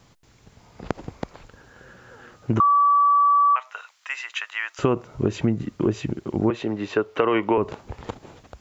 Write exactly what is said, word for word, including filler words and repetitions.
марта тысяча девятьсот восемьдесят второй год